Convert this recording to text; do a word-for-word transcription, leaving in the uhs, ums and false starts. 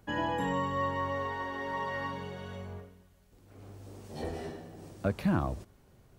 A cow